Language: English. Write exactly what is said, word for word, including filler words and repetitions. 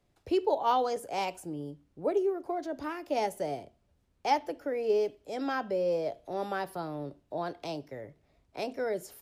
People always ask me, where do you record your podcast at? At the crib, in my bed, on my phone, on Anchor. Anchor is